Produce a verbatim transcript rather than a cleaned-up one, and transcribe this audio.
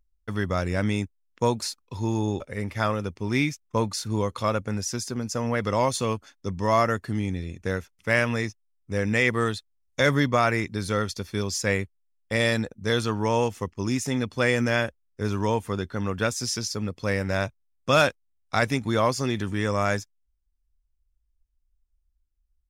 everybody. I mean, folks who encounter the police, folks who are caught up in the system in some way, but also the broader community, their families, their neighbors. Everybody deserves to feel safe. And there's a role for policing to play in that. There's a role for the criminal justice system to play in that. But I think we also need to realize